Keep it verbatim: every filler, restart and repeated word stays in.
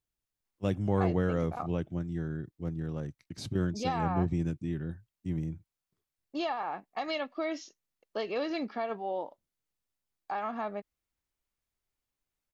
Like more aware of about. like when you're when you're like experiencing yeah. a movie in the theater, you mean? Yeah. I mean, of course, like it was incredible. I don't have any